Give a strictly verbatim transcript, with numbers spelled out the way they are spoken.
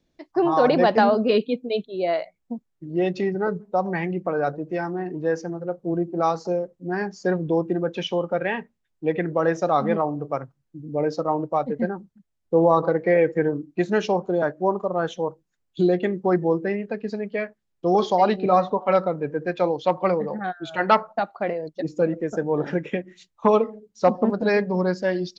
तुम हाँ थोड़ी लेकिन बताओगे किसने किया है। ये चीज ना तब महंगी पड़ जाती थी हमें, जैसे मतलब पूरी क्लास में सिर्फ दो तीन बच्चे शोर कर रहे हैं, लेकिन बड़े सर आगे राउंड पर, बड़े सर राउंड पर आते थे ना, तो वो आकर के फिर किसने शोर किया है, कौन कर रहा है शोर, लेकिन कोई बोलता ही नहीं था किसने किया है। तो वो सारी सही क्लास है। को खड़ा कर देते थे, चलो सब खड़े हो जाओ, हाँ, स्टैंड अप, सब खड़े हो इस तरीके से जाओ। बोल करके। और सब तो मतलब एक दोहरे से